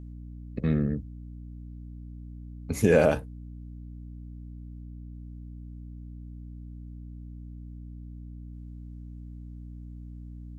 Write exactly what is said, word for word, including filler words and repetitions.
Mm. Yeah.